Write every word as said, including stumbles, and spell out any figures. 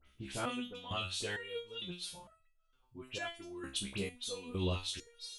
He founded the monastery of Lindisfarne, which afterwards became so illustrious.